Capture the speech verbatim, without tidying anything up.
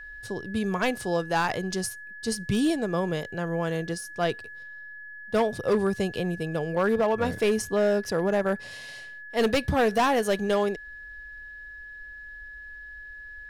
be mindful of that and just just be in the moment, number one, and just like don't overthink anything. Don't worry about what right. my face looks or whatever. And a big part of that is like knowing